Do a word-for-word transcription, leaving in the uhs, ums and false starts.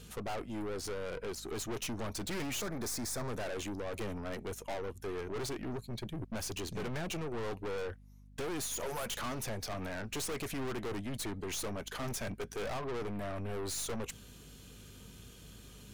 about you as a as, as what you want to do, and you're starting to see some of that as you log in, right, with all of the, what is it you're looking to do, messages. But imagine a world where there is so much content on there, just like if you were to go to YouTube, there's so much content, but the algorithm now knows so much